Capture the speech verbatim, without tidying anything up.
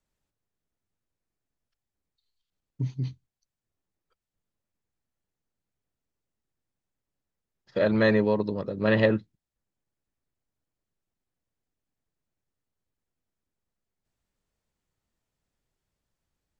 في ألماني برضه، ما الألماني حلو.